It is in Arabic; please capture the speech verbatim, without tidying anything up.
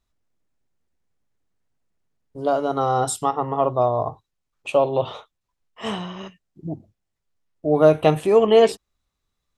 لا، ده انا اسمعها النهارده ان شاء الله. وكان في اغنيه